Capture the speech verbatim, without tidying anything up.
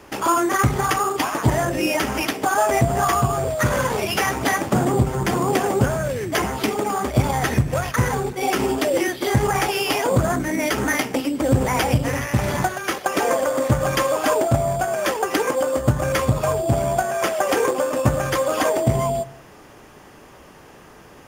All night long, hurry up before it's gone. I got that boom, boom, that you want, yeah. I don't think you should wait, woman, it might be too late.